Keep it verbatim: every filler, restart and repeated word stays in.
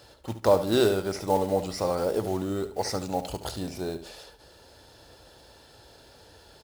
toute ta vie et rester dans le monde du salariat, évoluer au sein d'une entreprise et